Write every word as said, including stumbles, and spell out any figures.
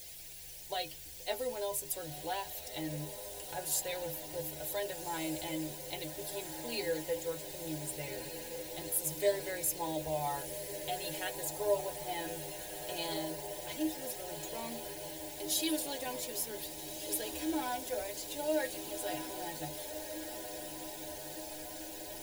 like, everyone else had sort of left, and I was just there with, with a friend of mine, and, and it became clear that George Clooney was there. And it's this very, very small bar, and he had this girl with him, and I think he was really drunk, and she was really drunk. She was sort of, she was like, come on, George, George, and he was like, come on,